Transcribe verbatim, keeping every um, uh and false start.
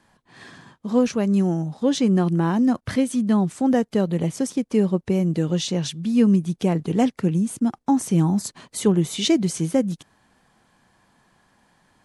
Rejoignons Roger Nordman, président fondateur de la Société européenne de recherche biomédicale de l'alcoolisme, en séance sur le sujet de ces addictions.